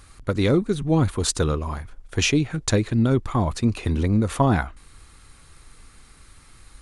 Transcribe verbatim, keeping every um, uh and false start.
But the ogre's wife was still alive, for she had taken no part in kindling the fire.